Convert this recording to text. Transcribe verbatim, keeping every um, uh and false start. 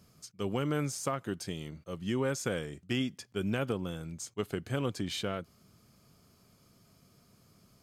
The women's soccer team of U S A beat the Netherlands with a penalty shot.